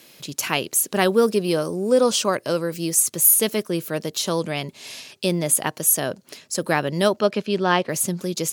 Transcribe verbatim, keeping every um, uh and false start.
types, but I will give you a little short overview specifically for the children in this episode. So grab a notebook if you'd like, or simply just